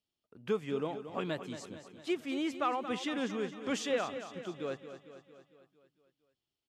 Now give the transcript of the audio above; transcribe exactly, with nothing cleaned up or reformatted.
de violents rhumatismes qui finissent par l'empêcher de jouer. Peu cher, plutôt que de rester.